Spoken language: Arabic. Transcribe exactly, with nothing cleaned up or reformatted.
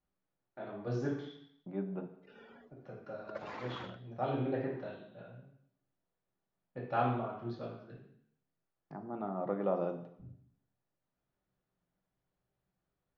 انا مبذر. جدا. انت انت يا باشا نتعلم منك انت ال- التعامل مع الفلوس عامل ازاي. يا عم انا راجل على قد